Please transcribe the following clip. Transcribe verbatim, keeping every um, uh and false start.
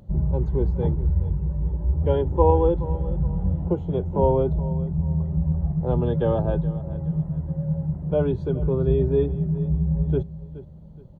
and twisting. Going forward, pushing it forward, and I'm going to go ahead. Very simple and easy. Just